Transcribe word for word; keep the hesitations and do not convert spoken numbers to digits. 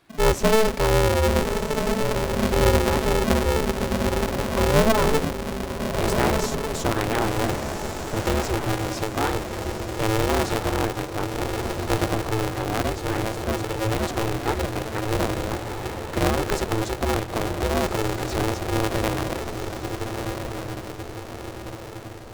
Sehingga allora questa è suonata potenzia municipal de mil novecientos noventa y cuatro junto con comunicadores, maestros, ingenieros comunitarios del Cambio de Vida, creó lo que se conoce como el Colectivo de Comunicaciones Nuevo Telemática.